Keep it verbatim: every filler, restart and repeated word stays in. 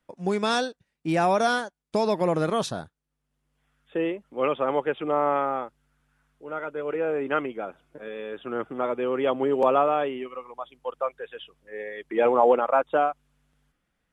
muy mal y ahora todo color de rosa. Sí, bueno, sabemos que es una, una categoría de dinámicas, eh, es una, una categoría muy igualada y yo creo que lo más importante es eso, eh, pillar una buena racha